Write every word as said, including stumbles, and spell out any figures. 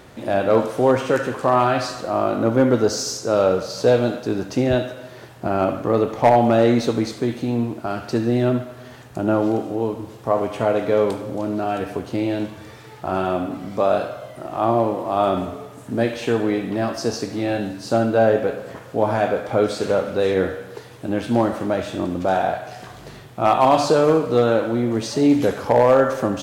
At Oak Forest Church of Christ, uh, November the uh, seventh to the tenth, uh, Brother Paul Mays will be speaking uh, to them. I know we'll, we'll probably try to go one night if we can, um, but I'll um, make sure we announce this again Sunday, but we'll have it posted up there, and there's more information on the back. Uh, also, the, we received a card from